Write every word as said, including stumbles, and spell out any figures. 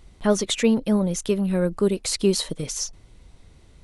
Helle's extreme illness giving her a good excuse for this.